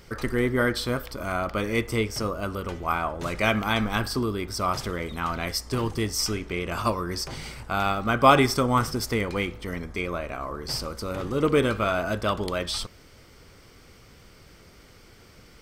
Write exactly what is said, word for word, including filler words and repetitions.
the graveyard shift, uh, but it takes a, a little while. Like I'm, I'm absolutely exhausted right now, and I still did sleep eight hours. Uh, my body still wants to stay awake during the daylight hours, so it's a little bit of a, a double-edged sword.